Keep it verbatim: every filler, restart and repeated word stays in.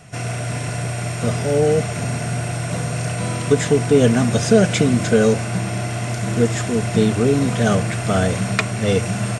the hole, which will be a number thirteen drill, which will be reamed out by a